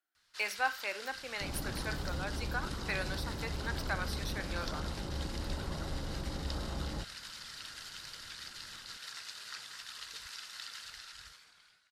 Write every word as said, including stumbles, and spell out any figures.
Es va fer una primera inspecció arqueològica, però no s'ha fet una excavació seriosa.